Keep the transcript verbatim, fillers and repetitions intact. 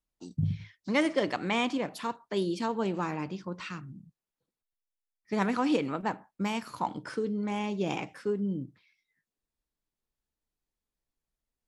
มันก็จะเกิดกับแม่ที่แบบชอบตีชอบโวยวายเวลาที่เขาทำคือทำให้เขาเห็นว่าแบบแม่ของขึ้นแม่แย่ขึ้น